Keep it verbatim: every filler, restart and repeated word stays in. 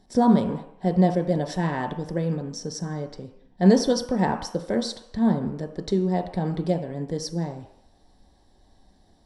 Slumming had never been a fad with Raymond's society, and this was perhaps the first time that the two had come together in this way.